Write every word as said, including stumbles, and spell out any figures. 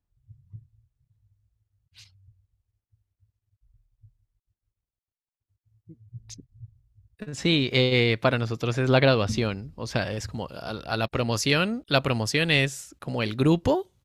Sí, eh, para nosotros es la graduación, o sea, es como a, a la promoción, la promoción es como el grupo,